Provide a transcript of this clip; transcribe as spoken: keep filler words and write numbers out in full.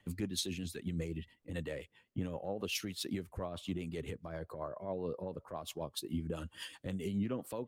of good decisions that you made in a day. You know, all the streets that you've crossed, you didn't get hit by a car, all the, all the crosswalks that you've done. And, and you don't focus